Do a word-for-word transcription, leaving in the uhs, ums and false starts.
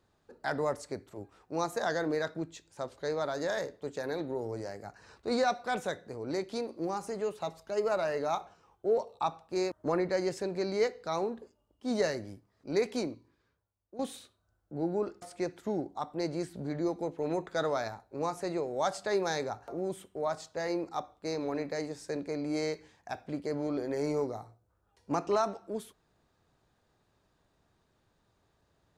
Edwards के through. वहाँ से अगर मेरा कुछ सब्सक्राइबर आ जाए तो चैनल ग्रो हो जाएगा, तो ये आप कर सकते हो। लेकिन वहाँ से जो सब्सक्राइबर आएगा वो आपके मोनेटाइजेशन के लिए काउंट की जाएगी। लेकिन उस गूगल के थ्रू आपने जिस वीडियो को प्रमोट करवाया वहाँ से जो वॉच टाइम आएगा, उस वॉच टाइम आपके मोनेटाइजेशन के लिए एप्लीकेबल नहीं होगा। मतलब उस